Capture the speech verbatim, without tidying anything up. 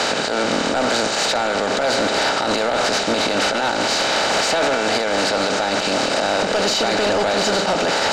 uh, members of the Senate were present on the Oireachtas Committee on Finance, several hearings on the banking uh, but it should have been open to the public.